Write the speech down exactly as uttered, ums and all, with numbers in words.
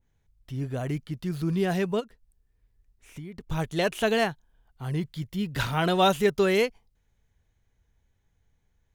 ती गाडी किती जुनी आहे बघ. सीट फाटल्यात सगळ्या आणि किती घाण वास येतोय.